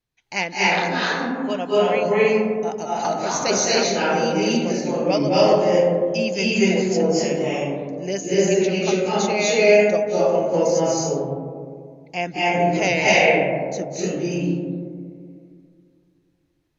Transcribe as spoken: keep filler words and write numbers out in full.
And, and I'm going to bring a, a conversation I believe is going to be relevant even, even for today. Listen, Listen get your comfy chair, don't go muscle, and be prepared to be